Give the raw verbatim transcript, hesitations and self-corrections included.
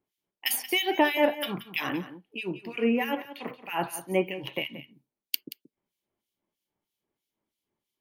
Ystyr y gair amcan yw bwriad, pwrpas neu gynllun.